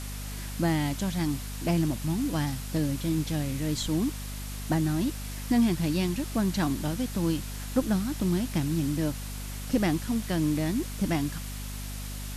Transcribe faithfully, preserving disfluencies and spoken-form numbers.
và cho rằng đây là một món quà từ trên trời rơi xuống. Bà nói, ngân hàng thời gian rất quan trọng đối với tôi. Lúc đó tôi mới cảm nhận được, khi bạn không cần đến thì bạn